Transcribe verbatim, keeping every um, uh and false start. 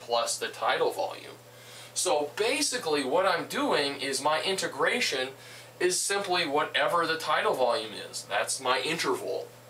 plus the tidal volume. So basically what I'm doing is my integration is simply whatever the tidal volume is. That's my interval.